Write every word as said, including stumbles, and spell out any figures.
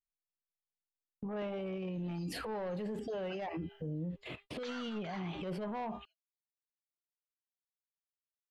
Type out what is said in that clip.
对，没错，就是这样子。所以，哎，有时候